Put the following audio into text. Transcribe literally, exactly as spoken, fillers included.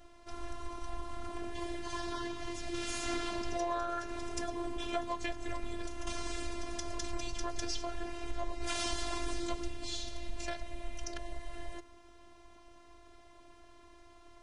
Or you don't okay, we don't need it. We need to run this fire. Okay.